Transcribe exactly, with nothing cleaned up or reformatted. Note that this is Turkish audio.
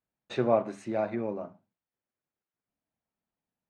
vardı siyahi olan.